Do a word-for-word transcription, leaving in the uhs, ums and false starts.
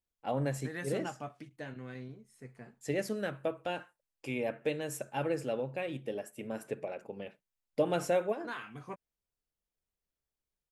Aún así, Serías una ¿quieres? papita, ¿no? Ahí, seca. Serías una papa que apenas abres la boca y te lastimaste para comer. Tomas agua, Nah, mejor